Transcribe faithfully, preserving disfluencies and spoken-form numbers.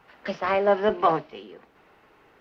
Because I love the both of you.